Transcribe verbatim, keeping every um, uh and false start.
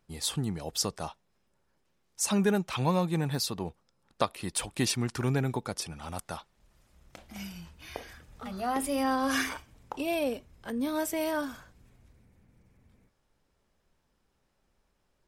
예, 손님이 없었다. 상대는 당황하기는 했어도 딱히 적개심을 드러내는 것 같지는 않았다. 안녕하세요. 예, 안녕하세요.